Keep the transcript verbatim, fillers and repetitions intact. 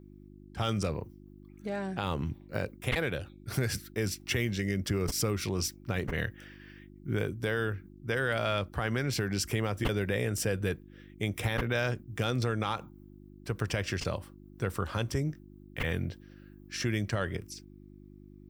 Tons of them. Yeah. Um, uh, Canada is changing into a socialist nightmare. The, their their uh, prime minister just came out the other day and said that in Canada, guns are not to protect yourself. They're for hunting and shooting targets.